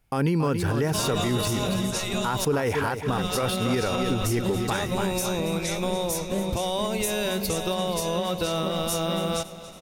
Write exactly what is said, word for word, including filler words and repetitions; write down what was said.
अनि म झल्यास बिउझी आफूलाई हातमा ब्रस लिएर उभिएको पाएँ।